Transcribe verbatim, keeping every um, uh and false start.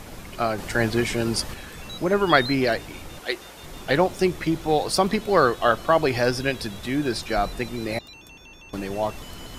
uh, transitions, whatever it might be. I, I, I don't think people. Some people are, are probably hesitant to do this job, thinking they have when they walk